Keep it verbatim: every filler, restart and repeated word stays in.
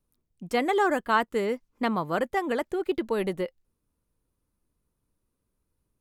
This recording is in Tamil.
ஜன்னலோர காத்து நம்ம வருத்தங்கள தூக்கிட்டு போயிடுது.